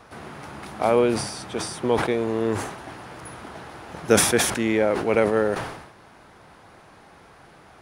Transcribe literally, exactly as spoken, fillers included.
I was just smoking the fifty at whatever